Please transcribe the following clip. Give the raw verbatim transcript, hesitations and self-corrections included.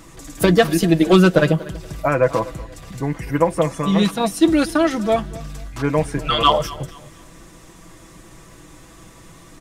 Faites gaffe s'il a des grosses attaques. Hein. Ah d'accord. Donc je vais lancer un singe. Il est sensible le singe ou pas? Je vais lancer. Non, non, je crois.